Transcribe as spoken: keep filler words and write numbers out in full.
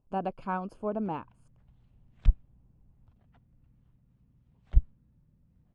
that accounts for the mask.